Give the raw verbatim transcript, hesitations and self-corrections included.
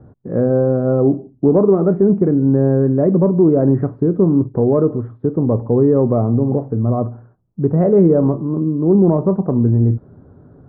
آه وبرضه ما اقدرش انكر ان اللعيبه برضه يعني شخصيتهم اتطورت وشخصيتهم بقت قويه وبقى عندهم روح في الملعب. بيتهيألي هي م- م- نقول مناصفه بين